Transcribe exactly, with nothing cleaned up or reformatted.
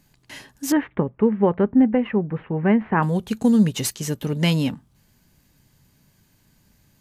Защото вотът не беше обусловен само от икономически затруднения.